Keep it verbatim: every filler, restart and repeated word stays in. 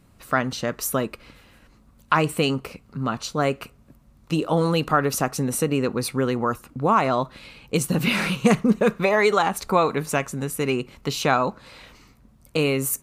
friendships. Like, I think much like the only part of Sex and the City that was really worthwhile is the very end, the very last quote of Sex and the City, the show, is